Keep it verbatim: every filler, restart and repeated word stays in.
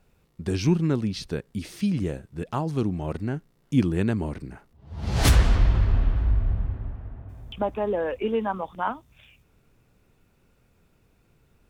da jornalista e filha de Álvaro Morna, Helena Morna. Je m'appelle Helena Morna.